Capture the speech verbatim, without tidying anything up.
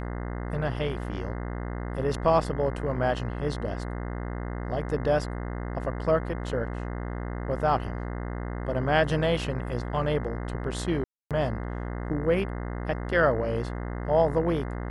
in a hayfield, it is possible to imagine his desk, like the desk of a clerk at church, without him. But imagination is unable to pursue men who wait at Garraway's all the week